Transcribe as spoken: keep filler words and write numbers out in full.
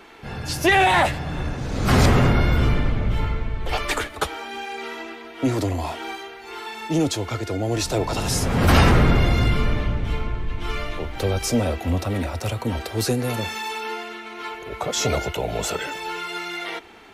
父上！待ってくれぬか。美穂殿は命を懸けてお守りしたいお方です。夫が妻や子のために働くのは当然であろう。おかしなことを申される。